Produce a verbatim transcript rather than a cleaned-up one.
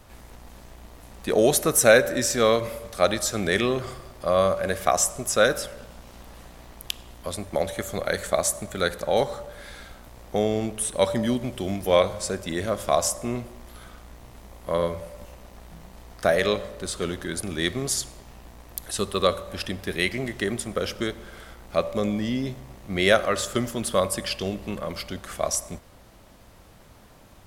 Die Osterzeit ist ja traditionell äh, eine Fastenzeit. Also manche von euch fasten vielleicht auch. Und auch im Judentum war seit jeher Fasten äh, Teil des religiösen Lebens. Es hat dort auch bestimmte Regeln gegeben. Zum Beispiel hat man nie mehr als fünfundzwanzig Stunden am Stück fasten.